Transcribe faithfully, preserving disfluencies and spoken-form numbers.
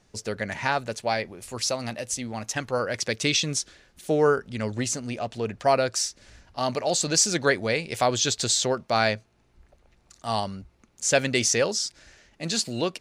they're going to have. That's why if we're selling on Etsy, we want to temper our expectations for, you know, recently uploaded products. Um, but also this is a great way if I was just to sort by um, seven day sales and just look